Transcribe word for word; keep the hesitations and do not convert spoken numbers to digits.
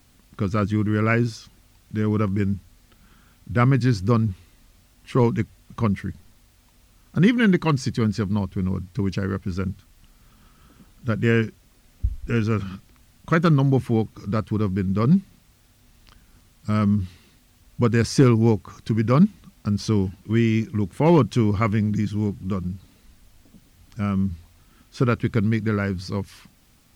because as you would realize, there would have been damages done throughout the country. And even in the constituency of North Windward, to which I represent, that there there's a quite a number of work that would have been done. Um, but there's still work to be done. And so we look forward to having this work done um, so that we can make the lives of